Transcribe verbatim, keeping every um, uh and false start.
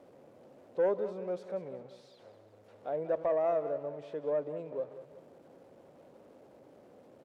todos os meus caminhos. Ainda a palavra não me chegou à língua,